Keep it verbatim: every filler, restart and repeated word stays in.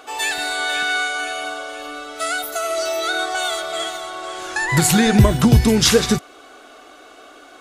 Das Leben hat gute und schlechte